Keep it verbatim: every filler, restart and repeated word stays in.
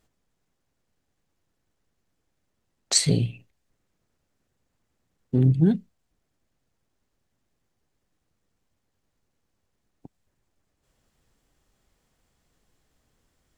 Sí. Ujú.